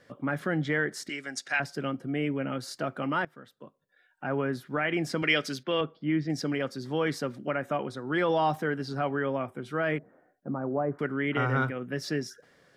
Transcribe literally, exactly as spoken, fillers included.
My friend Jarrett Stevens passed it on to me when I was stuck on my first book. I was writing somebody else's book, using somebody else's voice of what I thought was a real author. This is how real authors write. And my wife would read it uh-huh. and go, this is